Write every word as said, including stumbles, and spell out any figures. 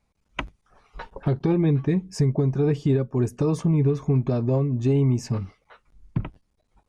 Actualmente se encuentra de gira por Estados Unidos junto a Don Jamieson.